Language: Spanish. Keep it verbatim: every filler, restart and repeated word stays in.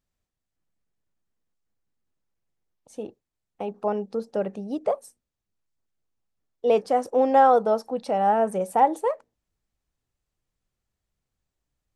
Sí, ahí pon tus tortillitas, le echas una o dos cucharadas de salsa